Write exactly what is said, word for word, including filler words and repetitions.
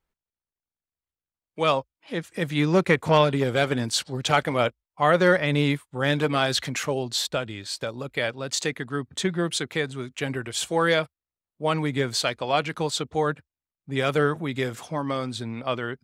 Well, if if you look at quality of evidence, we're talking about, are there any randomized controlled studies that look at, let's take a group, two groups of kids with gender dysphoria. One, we give psychological support. The other, we give hormones and other